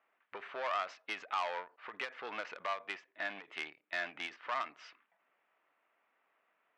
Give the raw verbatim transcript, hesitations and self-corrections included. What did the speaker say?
Before us is our forgetfulness about this enmity and these fronts.